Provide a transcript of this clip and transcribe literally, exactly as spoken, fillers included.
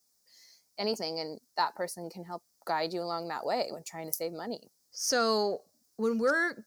anything. And that person can help guide you along that way when trying to save money. So when we're